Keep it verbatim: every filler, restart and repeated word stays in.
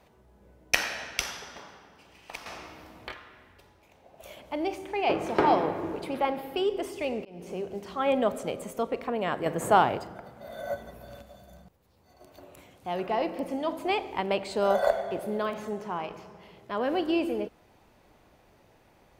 And this creates a hole, which we then feed the string into and tie a knot in it to stop it coming out the other side. There we go, put a knot in it and make sure it's nice and tight. Now when we're using this